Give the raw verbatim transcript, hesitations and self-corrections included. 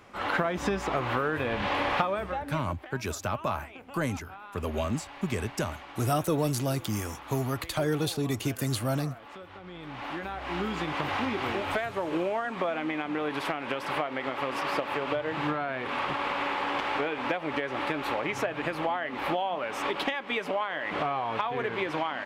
Crisis averted. However, calm or just stop by. Grainger, for the ones who get it done. Without the ones like you, who work tirelessly to keep things running, I mean, you're not losing completely. The fans were worn, but I mean, I'm really just trying to justify making myself feel better. Right. But definitely Jason Tim's fault. He said his wiring flawless. It can't be his wiring. Oh, How dude. would it be his wiring?